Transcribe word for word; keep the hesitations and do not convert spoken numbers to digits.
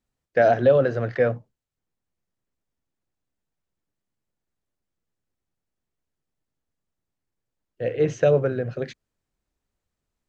انت اهلاوي ولا زملكاوي؟ ايه السبب اللي ما خلاكش؟